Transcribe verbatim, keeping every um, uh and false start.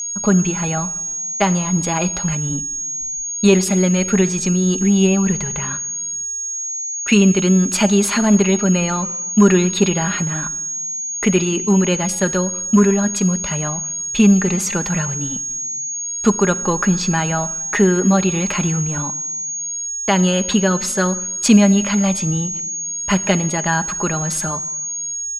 곤비하여 땅에 앉아 애통하니 예루살렘의 부르짖음이 위에 오르도다. 귀인들은 자기 사환들을 보내어 물을 기르라 하나 그들이 우물에 갔어도 물을 얻지 못하여 빈 그릇으로 돌아오니 부끄럽고 근심하여 그 머리를 가리우며 땅에 비가 없어 지면이 갈라지니 밭 가는 자가 부끄러워서